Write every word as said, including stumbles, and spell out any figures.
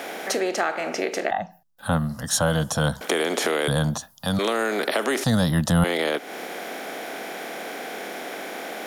to be talking to you today. I'm excited to get into it and, and learn everything that you're doing at